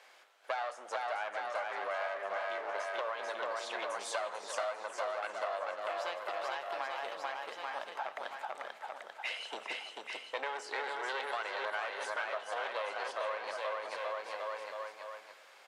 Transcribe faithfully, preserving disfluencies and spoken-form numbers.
Thousands of diamonds everywhere, and people just throwing them in the streets and selling them, selling them for one dollar. There's like the black market, market, market, public, public, public. And it was, it was really funny, and then I just spent the whole day just going and going and going and going and going.